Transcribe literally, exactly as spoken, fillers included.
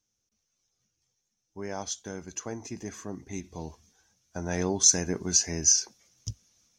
We asked over twenty different people, and they all said it was his.